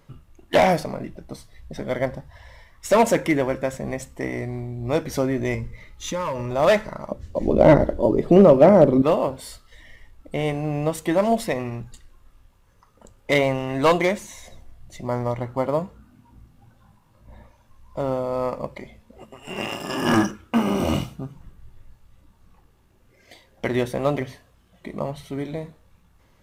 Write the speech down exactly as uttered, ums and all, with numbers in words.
Ya, esa maldita tos, esa garganta. Estamos aquí de vueltas en este nuevo episodio de Shaun la oveja, hogar, ovejuna hogar dos. En, nos quedamos en en Londres, si mal no recuerdo. Uh, ok. Perdidos en Londres. Ok, vamos a subirle.